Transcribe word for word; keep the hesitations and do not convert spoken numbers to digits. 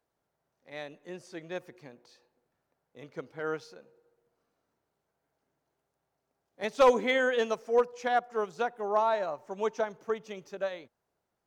and insignificant in comparison. And so here in the fourth chapter of Zechariah, from which I'm preaching today,